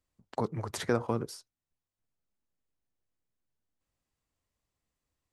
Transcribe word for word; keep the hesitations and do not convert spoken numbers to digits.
كنت ما كنتش كده خالص.